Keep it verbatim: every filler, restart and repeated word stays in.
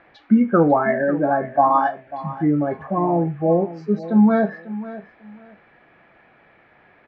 speaker wire that I bought to do my twelve volt system with.